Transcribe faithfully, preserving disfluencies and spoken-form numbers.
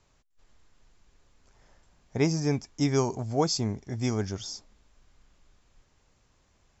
resident evil восемь villagers